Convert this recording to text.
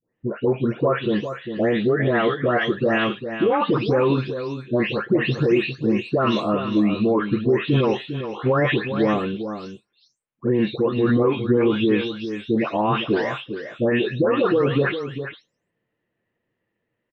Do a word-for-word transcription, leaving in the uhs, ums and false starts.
open questions, and we're now track it down. We also chose and participate in some of the more traditional frantic runs in remote villages in Austria. And those are really just